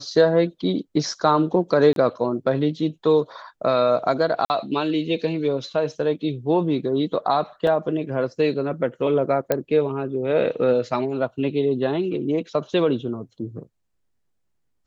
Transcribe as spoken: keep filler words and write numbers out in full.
समस्या है कि इस काम को करेगा कौन। पहली चीज तो अ, अगर आप मान लीजिए कहीं व्यवस्था इस तरह की हो भी गई तो आप क्या अपने घर से इतना पेट्रोल लगा करके वहां जो है अ, सामान रखने के लिए जाएंगे, ये एक सबसे बड़ी चुनौती है।